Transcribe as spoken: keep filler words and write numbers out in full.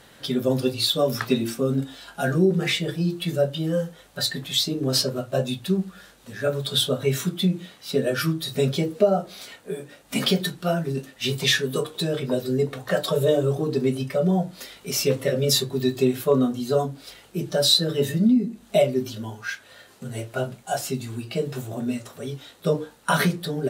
Qui le vendredi soir vous téléphone « Allô ma chérie, tu vas bien? Parce que tu sais, moi ça va pas du tout. » Déjà votre soirée est foutue. Si elle ajoute « T'inquiète pas, euh, t'inquiète pas, j'ai été chez le docteur, il m'a donné pour quatre-vingts euros de médicaments. » Et si elle termine ce coup de téléphone en disant « Et ta sœur est venue, elle, le dimanche. » Vous n'avez pas assez du week-end pour vous remettre, voyez. Donc arrêtons la